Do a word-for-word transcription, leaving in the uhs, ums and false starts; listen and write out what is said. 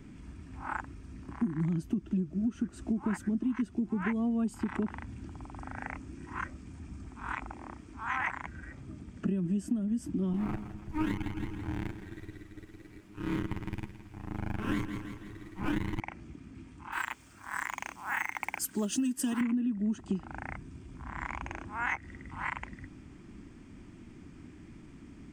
У нас тут лягушек сколько. Смотрите, сколько головастиков. Прям весна-весна. Сплошные царевны лягушки.